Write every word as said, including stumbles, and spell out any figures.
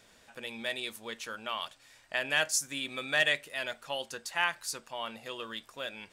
happening, many of which are not. And that's the mimetic and occult attacks upon Hillary Clinton